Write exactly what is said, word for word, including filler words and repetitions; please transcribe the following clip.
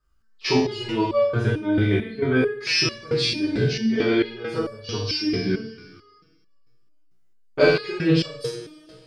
çok uzun yollar kat etmeleri gerekiyor ve küçük ilişkilerinde çünkü eve zaten çalışıyor ediyor. Belki köy yaşantısı